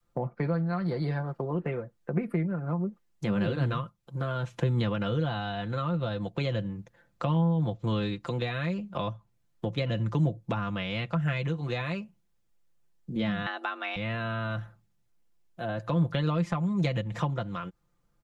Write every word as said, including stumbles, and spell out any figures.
Ủa phim đó nói dễ gì ha, tôi quên tiêu rồi, tôi biết phim rồi không biết. Nhà bà Nói nữ là gì? nó nó phim nhà bà nữ là nó nói về một cái gia đình có một người con gái, ồ, một gia đình có một bà mẹ có hai đứa con gái, Ừ. và bà mẹ ờ, có một cái lối sống gia đình không lành mạnh.